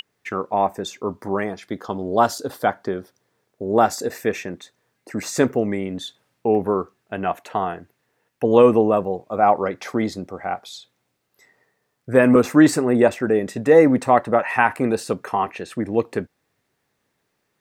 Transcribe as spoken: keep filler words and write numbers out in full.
your office or branch become less effective, less efficient through simple means over enough time, below the level of outright treason perhaps. Then most recently, yesterday and today, we talked about hacking the subconscious. We looked at